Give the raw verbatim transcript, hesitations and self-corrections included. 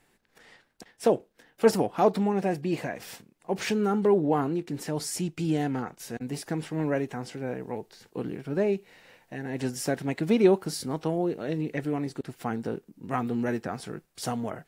So, first of all, how to monetize Beehive. Option number one, you can sell C P M ads, and this comes from a Reddit answer that I wrote earlier today, and I just decided to make a video because not all, everyone is going to find a random Reddit answer somewhere.